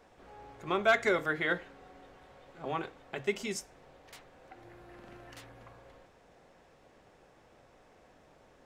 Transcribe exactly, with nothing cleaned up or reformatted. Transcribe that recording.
Come on back over here. I want to... I think he's...